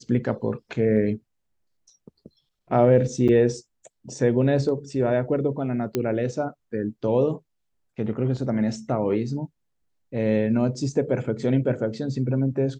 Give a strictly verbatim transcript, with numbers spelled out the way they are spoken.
explica por qué. A ver si es, según eso, si va de acuerdo con la naturaleza del todo, que yo creo que eso también es taoísmo. Eh, no existe perfección, imperfección, simplemente es